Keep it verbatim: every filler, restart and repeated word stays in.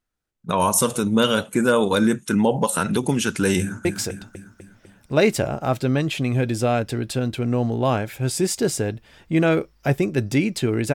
لو عصرت دماغك كده وقلبت المطبخ عندكم مش هتلاقيها. Fix it. Later, after mentioning her desire to return to a normal life, her sister said, "You know, I think the detour is